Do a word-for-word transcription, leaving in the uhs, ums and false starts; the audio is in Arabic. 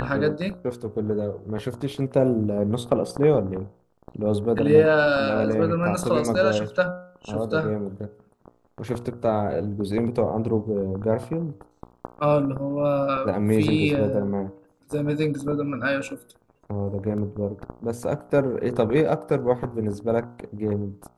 الحاجات دي. شفت كل ده، ما شفتش انت النسخة الأصلية ولا ايه؟ اللي هو سبايدر اللي مان هي الأولاني سبايدر مان بتاع النسخة توبي الأصلية، لا ماجواير. شفتها اه ده شفتها. جامد ده. وشفت بتاع الجزئين بتوع أندرو جارفيلد، اه اللي هو ذا أميزنج في سبايدر مان. ذا اميزنج سبايدر مان، ايوه شفته. اه ده جامد برضه. بس أكتر ايه، طب ايه أكتر واحد بالنسبة لك جامد؟